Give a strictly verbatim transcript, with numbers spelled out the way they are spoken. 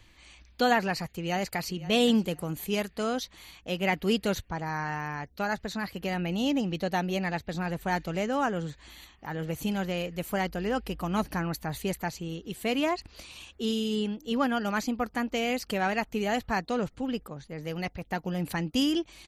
todas las actividades, casi veinte conciertos eh, gratuitos para todas las personas que quieran venir. Invito también a las personas de fuera de Toledo, a los a los vecinos de, de fuera de Toledo que conozcan nuestras fiestas y, y ferias. Y, y bueno, lo más importante es que va a haber actividades para todos los públicos, desde un espectáculo infantil,